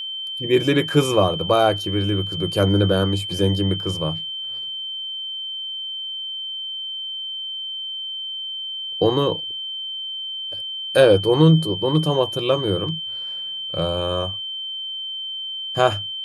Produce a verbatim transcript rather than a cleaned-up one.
Kibirli bir kız vardı. Bayağı kibirli bir kız. Böyle kendini beğenmiş bir zengin bir kız var. Onu evet onun onu tam hatırlamıyorum. Ee, heh,